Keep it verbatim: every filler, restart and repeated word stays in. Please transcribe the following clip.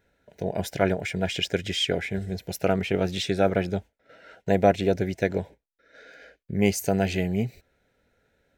tą Australią osiemnaście czterdzieści osiem, więc postaramy się Was dzisiaj zabrać do najbardziej jadowitego miejsca na Ziemi.